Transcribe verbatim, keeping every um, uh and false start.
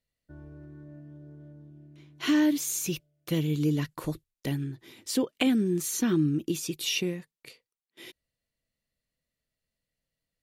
Här sitter lilla kotten så ensam i sitt kök.